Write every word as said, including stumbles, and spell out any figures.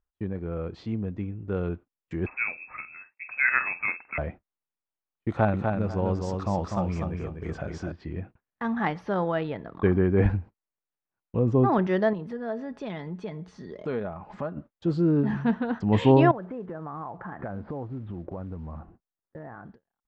去那个西门町的爵士来去看看那时候刚好上映那个《悲惨世界》，安海瑟薇演的吗？对对对。我说那我觉得你这个是见仁见智哎。对啊，反正就是怎么说？因为我自己觉得蛮好看的。感受是主观的嘛。对啊，对。